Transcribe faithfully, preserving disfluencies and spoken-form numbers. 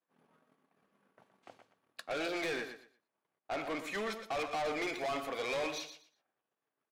I doesn't get it. I'm confused. I'll, I'll mint one for the lols.